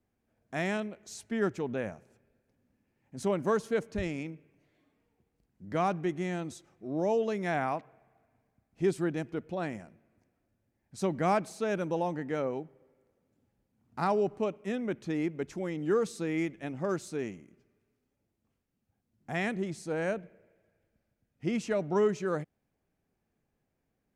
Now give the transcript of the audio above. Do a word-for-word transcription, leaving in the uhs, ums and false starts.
and spiritual death. And so in verse fifteen, God begins rolling out His redemptive plan. So God said in the long ago, I will put enmity between your seed and her seed. And He said, he shall bruise your